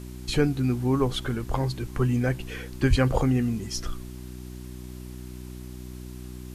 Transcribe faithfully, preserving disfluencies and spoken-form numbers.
démissionne de nouveau lorsque le prince de Polignac devient Premier ministre.